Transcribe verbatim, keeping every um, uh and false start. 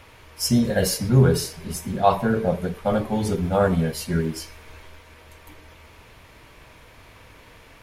C S Lewis is the author of the Chronicles of Narnia series.